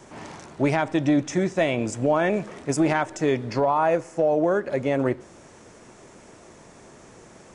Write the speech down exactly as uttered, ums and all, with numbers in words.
we have to do two things. One is we have to drive forward, again, repeat.